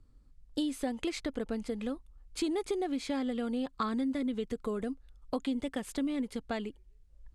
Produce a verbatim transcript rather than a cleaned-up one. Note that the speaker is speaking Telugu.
ఈ సంక్లిష్ట ప్రపంచంలో చిన్న చిన్న విషయాలలోనే ఆనందాన్ని వెతుక్కోవడం ఒకింత కష్టమే అని చెప్పాలి.